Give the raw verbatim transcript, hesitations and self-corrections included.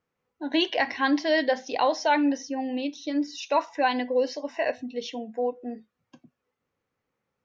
Rieck erkannte, dass die Aussagen des jungen Mädchens Stoff für eine größere Veröffentlichung boten.